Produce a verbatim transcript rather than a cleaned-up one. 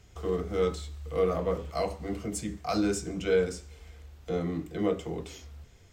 gehört, oder aber auch im Prinzip alles im Jazz ähm, immer tot.